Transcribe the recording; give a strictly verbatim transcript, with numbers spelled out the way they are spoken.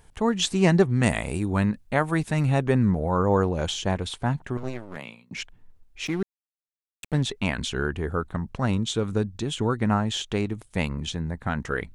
Towards the end of May, when everything had been more or less satisfactorily arranged, she received her husband's answer to her complaints of the disorganized state of things in the country.